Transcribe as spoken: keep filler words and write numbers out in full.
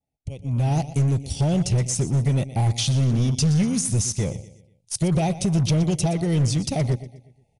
but not in the context that we're going to actually need to use the skill. Let's go back to the jungle tiger and zoo tiger.